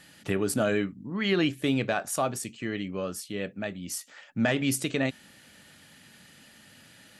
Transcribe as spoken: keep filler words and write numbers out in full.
There was no really thing about cybersecurity was, yeah, maybe you, maybe you stick an